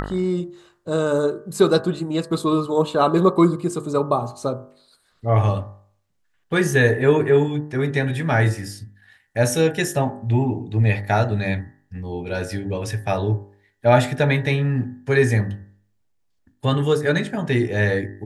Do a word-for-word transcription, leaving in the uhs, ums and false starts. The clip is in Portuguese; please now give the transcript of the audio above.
que uh, se eu der tudo de mim, as pessoas vão achar a mesma coisa do que se eu fizer o básico, sabe? Aham. Pois é, eu, eu, eu entendo demais isso. Essa questão do, do mercado, né, no Brasil, igual você falou, eu acho que também tem, por exemplo, quando você. Eu nem te perguntei, é,